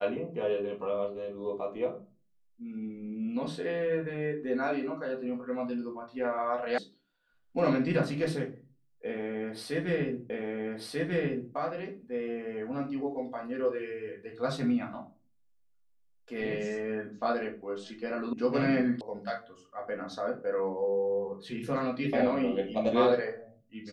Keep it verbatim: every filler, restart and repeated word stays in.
alguien que haya tenido problemas de ludopatía? Mm, No sé de, de nadie, ¿no? Que haya tenido problemas de ludopatía real. Bueno, mentira, sí que sé. Eh, sé del, eh, sé del padre de un antiguo compañero de, de clase mía, ¿no? Uf, Que el padre, pues sí que era ludópata. Yo con ¿eh? él contactos apenas, ¿sabes? Pero se hizo la noticia, Vamos, ¿no? pero que Y, el y mi padre... padre y mi